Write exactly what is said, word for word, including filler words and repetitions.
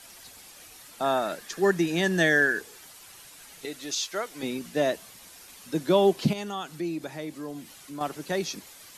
uh, toward the end there, it just struck me that the goal cannot be behavioral modification.